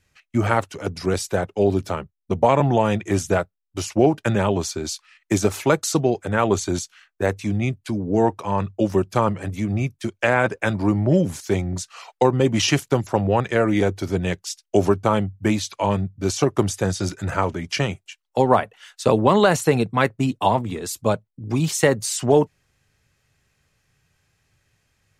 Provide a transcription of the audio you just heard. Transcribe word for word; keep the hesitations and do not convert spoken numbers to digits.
You have to address that all the time. The bottom line is that the SWOT analysis is a flexible analysis that you need to work on over time, and you need to add and remove things or maybe shift them from one area to the next over time based on the circumstances and how they change. All right. So one last thing, it might be obvious, but we said SWOT.